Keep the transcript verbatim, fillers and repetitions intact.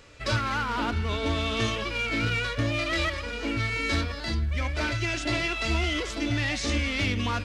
Δυο καρδιές με έχουν στη μέση, μα